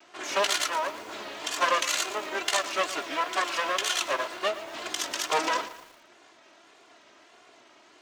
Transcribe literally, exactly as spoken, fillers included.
Çalışan araçlarının bir parçası. Diğer parçaların arasında onlar